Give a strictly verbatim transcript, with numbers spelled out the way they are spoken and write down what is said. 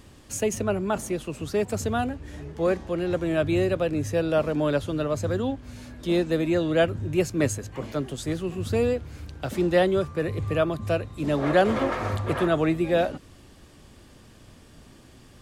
Seis semanas más, si eso sucede esta semana, poder poner la primera piedra para iniciar la remodelación de la base Perú, que debería durar diez meses. Por tanto, si eso sucede, a fin de año esper- esperamos estar inaugurando. Esta es una política